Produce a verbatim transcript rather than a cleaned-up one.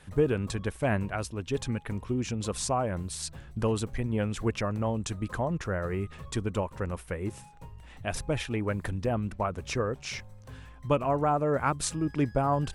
forbidden to defend as legitimate conclusions of science those opinions which are known to be contrary to the doctrine of faith, especially when condemned by the Church, but are rather absolutely bound